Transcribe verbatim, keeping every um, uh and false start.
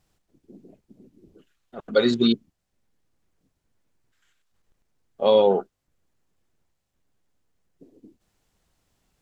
باريس بال اه